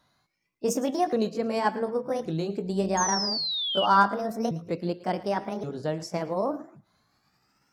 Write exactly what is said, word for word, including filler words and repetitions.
इस वीडियो के नीचे मैं आप लोगों को एक लिंक दिए जा रहा हूँ, तो आपने उस लिंक पे क्लिक करके अपने जो रिजल्ट्स हैं वो